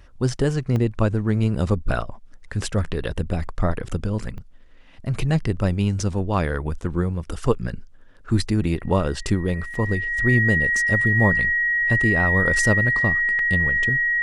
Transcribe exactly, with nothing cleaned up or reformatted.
was designated by the ringing of a bell constructed at the back part of the building, and connected by means of a wire with the room of the footman, whose duty it was to ring fully three minutes every morning at the hour of seven o'clock in winter